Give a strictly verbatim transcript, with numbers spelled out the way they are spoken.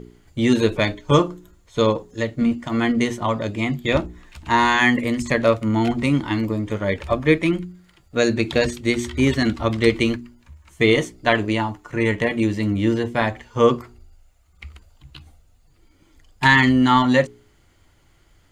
use effect hook. So let me comment this out again here, and instead of mounting I'm going to write updating. Well, because this is an updating phase that we have created using use effect hook. And now let's